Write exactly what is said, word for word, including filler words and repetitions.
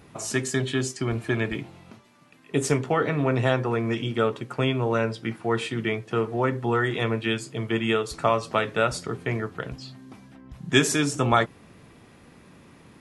six inches to infinity. It's important when handling the Ego to clean the lens before shooting to avoid blurry images in videos caused by dust or fingerprints. This is the micro